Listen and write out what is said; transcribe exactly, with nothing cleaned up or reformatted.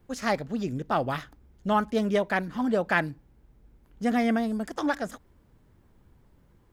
ผู้ชายกับผู้หญิงหรือเปล่าวะนอนเตียงเดียวกันห้องเดียวกันยังไงมันมันก็ต้องรักกันสัก